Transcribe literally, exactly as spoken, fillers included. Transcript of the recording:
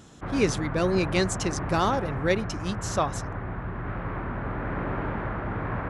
He is rebelling against his God and ready to eat sausage.